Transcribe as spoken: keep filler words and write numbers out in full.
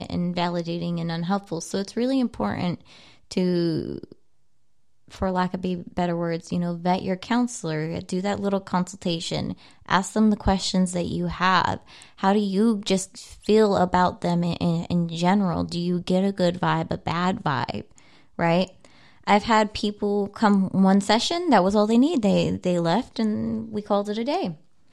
invalidating and unhelpful. So it's really important to, for lack of better words, you know, vet your counselor, do that little consultation, ask them the questions that you have. How do you just feel about them in, in, in general? Do you get a good vibe, a bad vibe, right? I've had people come one session, that was all they need. They they left and we called it a day.